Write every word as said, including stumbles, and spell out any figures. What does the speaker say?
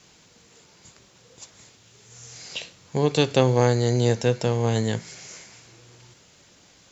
вот это ваня нет это ваня